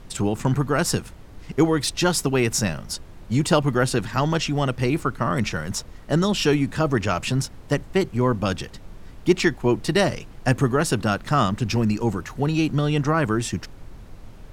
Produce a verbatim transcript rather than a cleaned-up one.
tool from Progressive. It works just the way it sounds. You tell Progressive how much you want to pay for car insurance, and they'll show you coverage options that fit your budget. Get your quote today at Progressive dot com to join the over twenty-eight million drivers who